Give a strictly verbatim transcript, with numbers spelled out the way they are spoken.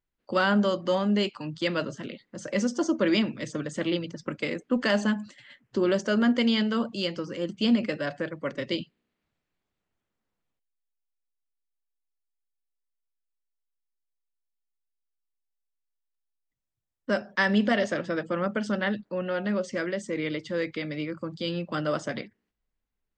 cuándo, dónde y con quién vas a salir. O sea, eso está súper bien, establecer límites, porque es tu casa, tú lo estás manteniendo y entonces él tiene que darte reporte a ti. O sea, a mi parecer, o sea, de forma personal, un no negociable sería el hecho de que me diga con quién y cuándo va a salir.